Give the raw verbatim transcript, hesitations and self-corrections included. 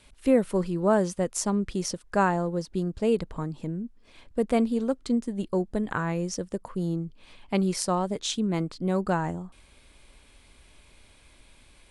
Fearful he was that some piece of guile was being played upon him, but then he looked into the open eyes of the queen, and he saw that she meant no guile.